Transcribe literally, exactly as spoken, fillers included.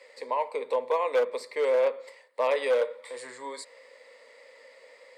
C'est marrant que t'en parles parce que, euh, pareil, euh, je joue aussi